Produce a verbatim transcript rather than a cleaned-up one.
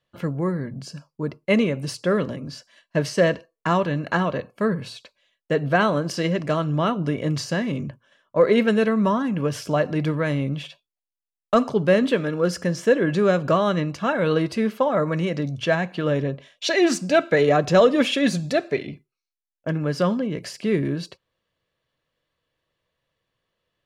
for words would any of the Stirlings have said out and out at first that Valancy had gone mildly insane, or even that her mind was slightly deranged. Uncle Benjamin was considered to have gone entirely too far when he had ejaculated, "She's dippy, I tell you, she's dippy," and was only excused